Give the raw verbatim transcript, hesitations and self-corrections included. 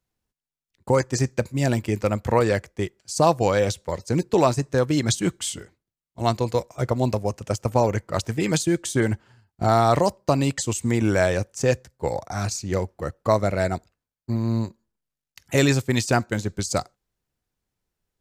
koitti sitten mielenkiintoinen projekti Savo Esports. Ja nyt tullaan sitten jo viime syksyyn. Ollaan tultu aika monta vuotta tästä vauhdikkaasti. Viime syksyyn ää, Rotta, Nixus, Mille ja Z K S-joukkue kavereina. Mm, Elisa Finnish Championshipissa